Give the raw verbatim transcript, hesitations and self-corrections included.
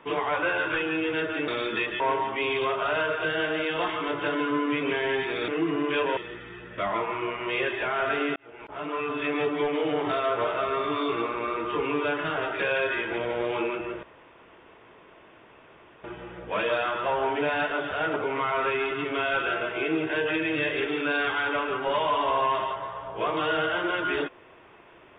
على بينة ربي وآتاني رحمة من عند فعميت عليكم أنلزمكموها وأنتم لها كارهون ويا قوم لا أسألكم عليه مالا إن أجري إلا على الله وما أنا